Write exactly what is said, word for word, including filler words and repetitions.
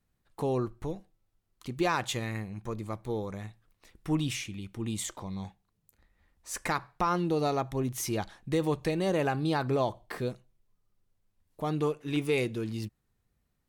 colpo. Ti piace un po' di vapore? Puliscili, puliscono. Scappando dalla polizia. Devo tenere la mia Glock. Quando li vedo gli